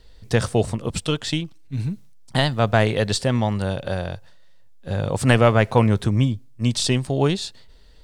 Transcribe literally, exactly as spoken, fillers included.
ten gevolge van obstructie. Mm-hmm. Hè, waarbij uh, de stembanden... Uh, uh, of nee, waarbij coniotomie niet zinvol is.